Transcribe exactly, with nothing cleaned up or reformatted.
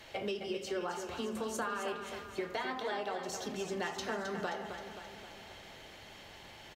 Maybe it's your less painful side, your bad leg, I'll just keep using that term, but